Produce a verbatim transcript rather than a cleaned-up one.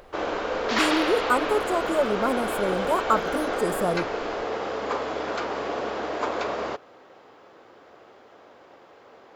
దీనిని అంతర్జాతీయ విమానాశ్రయంగా అప్గ్రేడ్ చేశారు.